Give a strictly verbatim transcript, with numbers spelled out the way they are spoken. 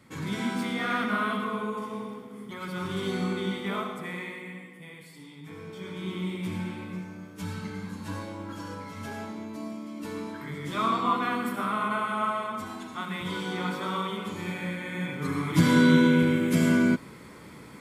잊지 않아도 여전히 우리 곁에 계시는 주님, 그 영원한 사랑 안에 이어져 있는 우리.